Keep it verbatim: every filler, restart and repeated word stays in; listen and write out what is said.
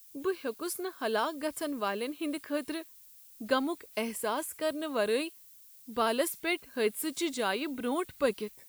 بہٕ ہیوٚکُس نہٕ ہلاک گژھن والٮ۪ن ہنٛدِ خٲطرٕ غمُک احساس کرنہٕ ورٲے بالس پیٹھ حٲدثٕچہِ جایہ برٛونٛٹھ پٔکتھ۔